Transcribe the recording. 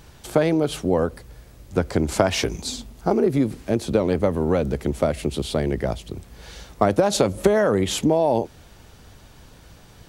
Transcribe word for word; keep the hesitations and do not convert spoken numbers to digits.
famous work, The Confessions. How many of you, incidentally, have ever read The Confessions of Saint Augustine? All right, that's a very small